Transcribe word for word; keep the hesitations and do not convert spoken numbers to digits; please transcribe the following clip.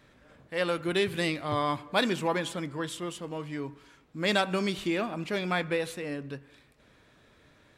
Hello, good evening. Uh, my name is Robinson Grasso. Some of you may not know me here. I'm trying my best and